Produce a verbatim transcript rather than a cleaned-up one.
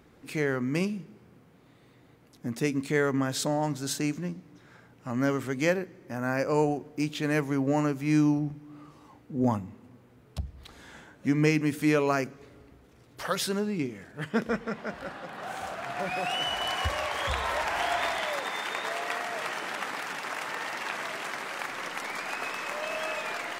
care of me and taking care of my songs this evening. I'll never forget it, and I owe each and every one of you one. You made me feel like Person of the Year.